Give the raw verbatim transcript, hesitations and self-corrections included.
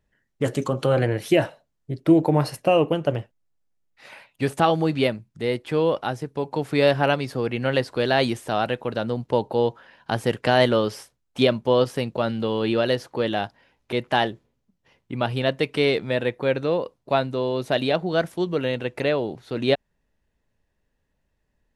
Ya estoy con toda la energía. ¿Y tú cómo has estado? Cuéntame. Yo he estado muy bien. De hecho, hace poco fui a dejar a mi sobrino en la escuela y estaba recordando un poco acerca de los tiempos en cuando iba a la escuela. ¿Qué tal? Imagínate que me recuerdo cuando salía a jugar fútbol en el recreo. Solía